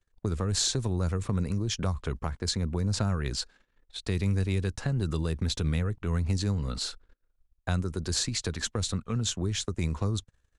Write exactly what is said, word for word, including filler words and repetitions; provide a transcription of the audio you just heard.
with a very civil letter from an English doctor practicing at Buenos Aires, stating that he had attended the late Mister Merrick during his illness, and that the deceased had expressed an earnest wish that the enclosed